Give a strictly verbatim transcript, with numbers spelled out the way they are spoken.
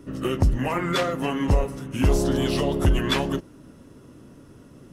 Это my life and love, если не жалко немного.